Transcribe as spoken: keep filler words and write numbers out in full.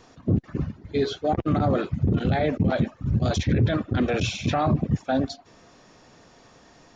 His one novel, "Lied White", was written under strong French